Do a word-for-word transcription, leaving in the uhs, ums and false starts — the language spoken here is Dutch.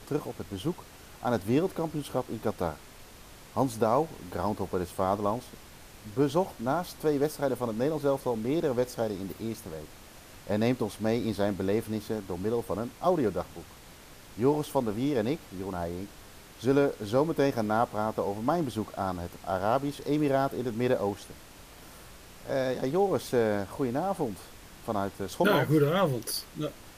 terug op het bezoek aan het wereldkampioenschap in Qatar. Hans Douw, groundhopper des vaderlands, bezocht naast twee wedstrijden van het Nederlands elftal meerdere wedstrijden in de eerste week. En neemt ons mee in zijn belevenissen door middel van een audiodagboek. Joris van der Wier en ik, Jeroen Heijink, zullen zometeen gaan napraten over mijn bezoek aan het Arabisch Emiraat in het Midden-Oosten. Uh, ja, Joris, uh, goedenavond vanuit uh, Schotland. Ja, goedenavond. Ja.